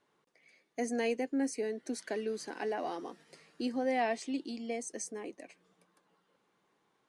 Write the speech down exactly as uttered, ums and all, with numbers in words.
Snyder nació en Tuscaloosa, Alabama, hijo de Ashley y Les Snyder.